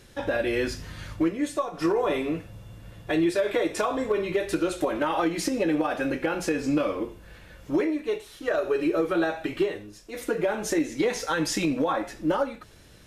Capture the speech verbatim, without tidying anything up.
That is, when you start drawing and you say, okay, tell me when you get to this point. Now, are you seeing any white? And the gun says no. When you get here where the overlap begins, if the gun says, yes, I'm seeing white, now you